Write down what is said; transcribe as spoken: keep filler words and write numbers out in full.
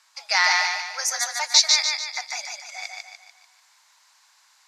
The guy was an affectionate epithet.